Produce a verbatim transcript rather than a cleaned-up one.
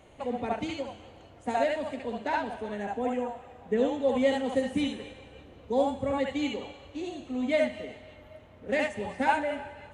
compartido, sabemos que contamos con el apoyo de un gobierno sensible, comprometido, incluyente, responsable